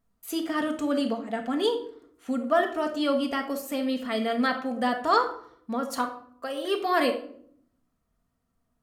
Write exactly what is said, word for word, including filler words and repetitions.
सिकारु टोली भएर पनि फुटबल प्रतियोगिताको सेमिफाइनलमा पुग्दा त म छक्कै परेँ।